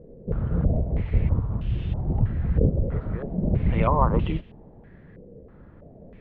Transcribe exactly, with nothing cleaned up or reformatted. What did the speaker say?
They are, they do.